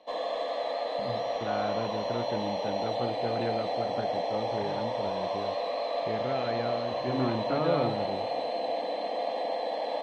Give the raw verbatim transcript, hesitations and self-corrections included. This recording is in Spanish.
Claro, yo creo que Nintendo fue el que abrió la puerta que todos hubieran por decir, qué rabia, de noventa ya. dólares.